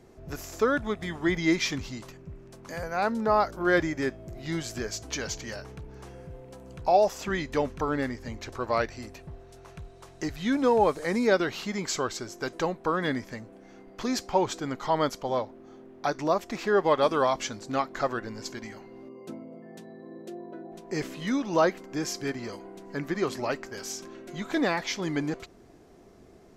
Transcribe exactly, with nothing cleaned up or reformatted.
The third would be radiation heat, and I'm not ready to use this just yet. All three don't burn anything to provide heat. If you know of any other heating sources that don't burn anything, please post in the comments below. I'd love to hear about other options not covered in this video. If you liked this video, and videos like this, you can actually manipulate